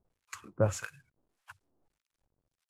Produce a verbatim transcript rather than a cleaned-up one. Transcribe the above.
Personne.